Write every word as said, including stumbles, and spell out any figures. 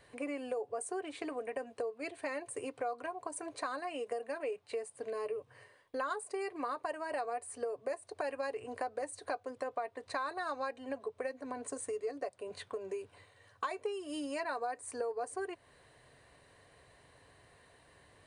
గిరిల్లో వసు రిషులు ఉండడంతో వీరి ఫ్యాన్స్ ఈ ప్రోగ్రాం కోసం చాలా ఈగర్గా వెయిట్ చేస్తున్నారు. లాస్ట్ ఇయర్ మా పరివార్ అవార్డ్స్లో బెస్ట్ పరివార్ ఇంకా బెస్ట్ కపుల్తో పాటు చాలా అవార్డులను గుప్పెడంత మనసు సీరియల్ దక్కించుకుంది. అయితే ఈ ఇయర్ అవార్డ్స్లో వసు